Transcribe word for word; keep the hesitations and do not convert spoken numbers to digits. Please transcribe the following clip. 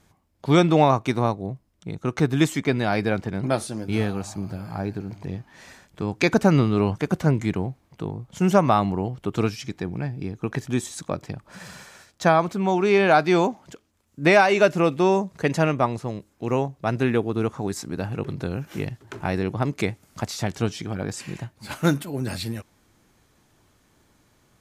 구연동화 같기도 하고 예, 그렇게 들릴 수 있겠네요. 아이들한테는. 맞습니다. 예, 그렇습니다. 아이들은 네. 또 깨끗한 눈으로 깨끗한 귀로 또 순수한 마음으로 또 들어주시기 때문에 예, 그렇게 들릴 수 있을 것 같아요. 자, 아무튼 뭐 우리 라디오 내 아이가 들어도 괜찮은 방송으로 만들려고 노력하고 있습니다. 여러분들 예, 아이들과 함께 같이 잘 들어주시기 바라겠습니다. 저는 조금 자신이 없